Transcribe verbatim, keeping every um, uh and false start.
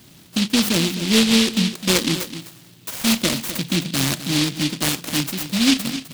I think it's really important topic to think about when you think about Francis Pennington.